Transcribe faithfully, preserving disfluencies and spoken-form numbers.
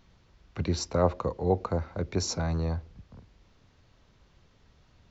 приставка окко описание